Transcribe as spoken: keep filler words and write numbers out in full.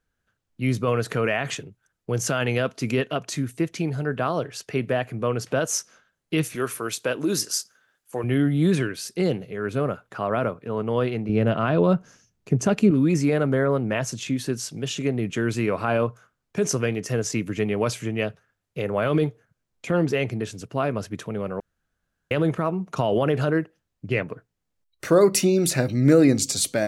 Use bonus code ACTION when signing up to get up to fifteen hundred dollars paid back in bonus bets if your first bet loses. For new users in Arizona, Colorado, Illinois, Indiana, Iowa, Kentucky, Louisiana, Maryland, Massachusetts, Michigan, New Jersey, Ohio, Pennsylvania, Tennessee, Virginia, West Virginia, and Wyoming. Terms and conditions apply. Must be twenty-one or older. Gambling problem? Call one eight hundred gambler. Pro teams have millions to spend,